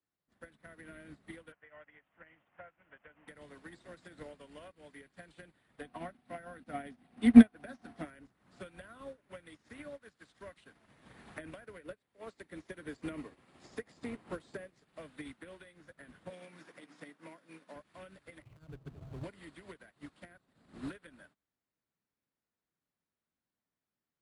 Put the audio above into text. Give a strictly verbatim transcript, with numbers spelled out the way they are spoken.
French Carbonarians feel that they are the estranged cousin that doesn't get all the resources, all the love, all the attention, that aren't prioritized, even at the best of times. So now, when they see all this destruction, and by the way, let's pause to consider this number. sixty percent of the buildings and homes in Saint Martin are uninhabited. So what do you do with that? You can't live in them.